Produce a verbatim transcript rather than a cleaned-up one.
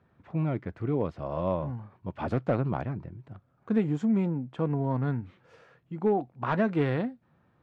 폭로할까 두려워서 음. 뭐 봐줬다 그건 말이 안 됩니다. 근데 유승민 전 의원은 이거 만약에